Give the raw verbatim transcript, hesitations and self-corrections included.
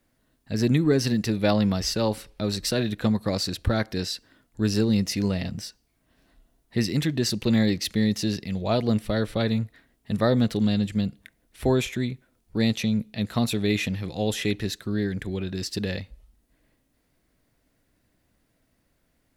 As a new resident to the Valley myself, I was excited to come across his practice, Resiliency Lands. His interdisciplinary experiences in wildland firefighting, environmental management, forestry, ranching, and conservation have all shaped his career into what it is today.